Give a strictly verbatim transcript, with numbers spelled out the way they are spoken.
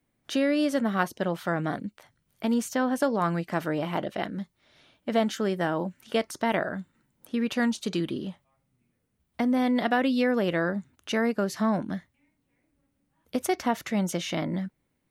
Jerry is in the hospital for a month, and he still has a long recovery ahead of him. Eventually, though, he gets better. He returns to duty. And then, about a year later, Jerry goes home. It's a tough transition,